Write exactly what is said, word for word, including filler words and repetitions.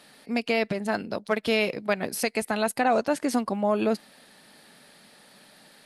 Me quedé pensando, porque, bueno, sé que están las caraotas, que son como los